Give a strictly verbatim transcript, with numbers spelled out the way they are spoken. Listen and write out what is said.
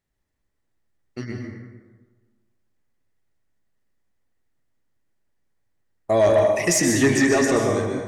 اه، تحس ان الجين زي دي اصلا